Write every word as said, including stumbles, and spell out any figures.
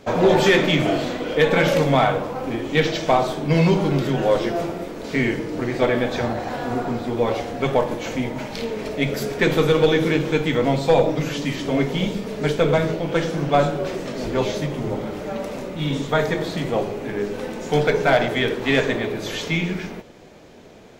O objetivo é transformar este espaço num núcleo museológico, que provisoriamente chama o núcleo museológico da Porta dos Figos, em que se pretende fazer uma leitura interpretativa não só dos vestígios que estão aqui, mas também do contexto urbano onde eles se situam. E vai ser possível eh, contactar e ver diretamente esses vestígios,